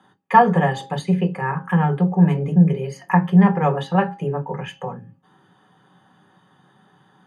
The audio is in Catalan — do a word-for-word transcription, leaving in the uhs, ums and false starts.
Caldrà especificar en el document d'ingrés a quina prova selectiva correspon.